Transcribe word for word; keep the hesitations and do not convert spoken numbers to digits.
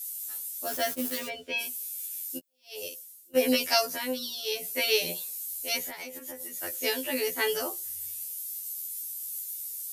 O sea, simplemente me, me, me causa a mí ese, esa, esa satisfacción regresando.